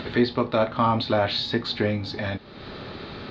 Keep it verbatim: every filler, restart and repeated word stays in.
facebook dot com slash six strings, and